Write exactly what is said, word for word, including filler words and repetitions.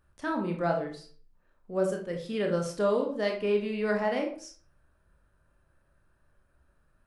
Tell me, brothers, was it the heat of the stove that gave you your headaches?